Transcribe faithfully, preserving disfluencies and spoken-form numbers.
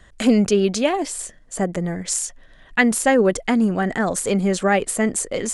"Indeed, yes," said the nurse, "and so would anyone else in his right senses.